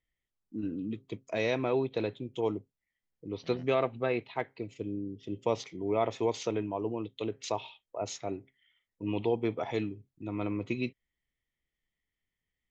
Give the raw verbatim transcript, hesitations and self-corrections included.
اللي بتبقى ياما أوي تلاتين طالب. الأستاذ مم. بيعرف بقى يتحكم في ال- في الفصل، ويعرف يوصل المعلومة للطالب صح وأسهل، والموضوع بيبقى حلو. إنما لما تيجي